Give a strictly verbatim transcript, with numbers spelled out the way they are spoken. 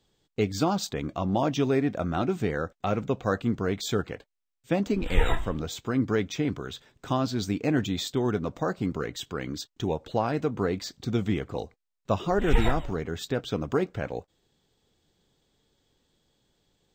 Exhausting a modulated amount of air out of the parking brake circuit. Venting air from the spring brake chambers causes the energy stored in the parking brake springs to apply the brakes to the vehicle. The harder the operator steps on the brake pedal,